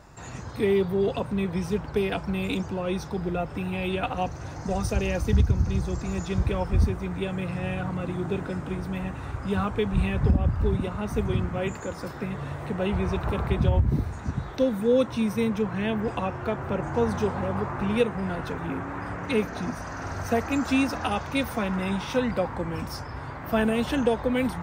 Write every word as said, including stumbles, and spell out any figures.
कि वो अपने विज़िट पे अपने एम्प्लॉइज़ को बुलाती हैं, या आप बहुत सारे ऐसे भी कंपनीज़ होती हैं जिनके ऑफिसेज इंडिया में हैं, हमारी उधर कंट्रीज़ में हैं, यहाँ पे भी हैं, तो आपको यहाँ से वो इनवाइट कर सकते हैं कि भाई विज़िट करके जाओ। तो वो चीज़ें जो हैं वो आपका पर्पस जो है वो क्लियर होना चाहिए, एक चीज़। सेकंड चीज़, आपके फाइनेंशियल डॉक्यूमेंट्स फाइनेंशियल डॉक्यूमेंट्स